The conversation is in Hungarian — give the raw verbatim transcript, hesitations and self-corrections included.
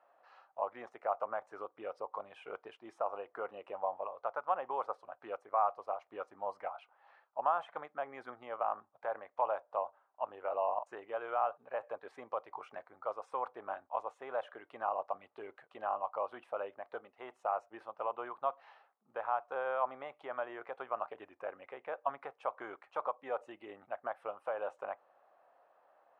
a Greenstick által megcélzott piacokon is öt és tíz százalék környékén van valahol. Tehát van egy borzasztó nagy piaci változás, piaci mozgás. A másik, amit megnézünk, nyilván a termékpaletta, amivel a cég előáll, rettentő szimpatikus nekünk, az a sortiment, az a széleskörű kínálat, amit ők kínálnak az ügyfeleiknek, több mint hétszáz viszonteladójuknak, de hát ami még kiemeli őket, hogy vannak egyedi termékeik, amiket csak ők, csak a piaci igénynek megfelelően fejlesztenek.